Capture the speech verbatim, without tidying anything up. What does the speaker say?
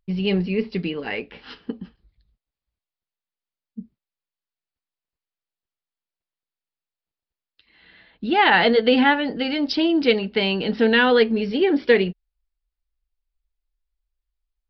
museums used to be like. Yeah, and they haven't, they didn't change anything. And so now like museums study